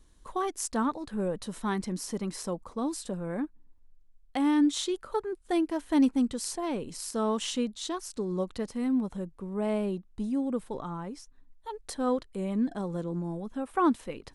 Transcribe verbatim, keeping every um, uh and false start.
quite startled her to find him sitting so close to her, and she couldn't think of anything to say, so she just looked at him with her great, beautiful eyes and toed in a little more with her front feet.